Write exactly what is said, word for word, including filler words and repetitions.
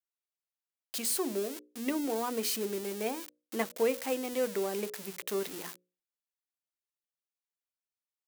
Kisumu nĩ ũmwe wa mĩciĩ mĩnene na kũĩkaine nĩ ũndũ wa Lake Victoria.